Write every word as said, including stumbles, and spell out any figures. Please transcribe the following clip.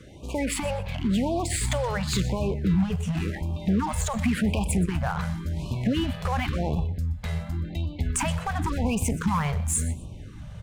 Proofing your story should grow with you, not stop you from getting bigger. We've got it all. Take one of our recent clients.